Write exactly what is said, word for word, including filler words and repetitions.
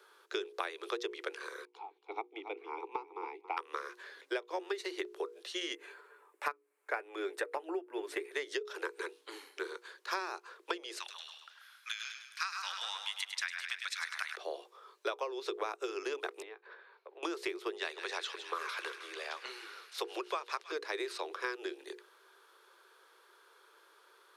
เกินไปมันก็จะมีปัญหานะครับมีปัญหามากมายตามมาแล้วก็ไม่ใช่เหตุผลที่พรรคการเมืองจะต้องรวบรวมเสียงให้ได้เยอะขนาดนั้นนะฮะถ้าไม่มีสวหรือถ้าสวมีจิตใจที่เป็นประชาธิปไตยพอแล้วก็รู้สึกว่าเออเรื่องแบบนี้เมื่อเสียงส่วนใหญ่ของประชาชนมาขนาดนี้แล้วสมมุติว่าพรรคเพื่อไทยได้สองห้าหนึ่งเนี่ย